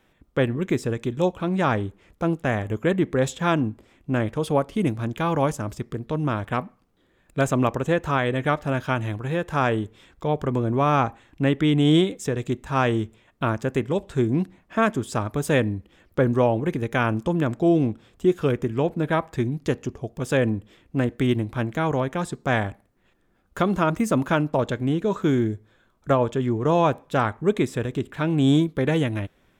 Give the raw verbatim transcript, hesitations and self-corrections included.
เป็นวิกฤตเศรษฐกิจโลกครั้งใหญ่ตั้งแต่ The Great Depression ในทศวรรษที่ หนึ่งพันเก้าร้อยสามสิบ เป็นต้นมาครับและสำหรับประเทศไทยนะครับธนาคารแห่งประเทศไทยก็ประเมินว่าในปีนี้เศรษฐกิจไทยอาจจะติดลบถึง ห้าจุดสามเปอร์เซ็นต์ เป็นรองวิกฤตการณ์ต้มยำกุ้งที่เคยติดลบนะครับถึง เจ็ดจุดหกเปอร์เซ็นต์ ในปี หนึ่งพันเก้าร้อยเก้าสิบแปด คำถามที่สำคัญต่อจากนี้ก็คือเราจะอยู่รอดจากวิกฤตเศรษฐกิจครั้งนี้ไปได้ยังไง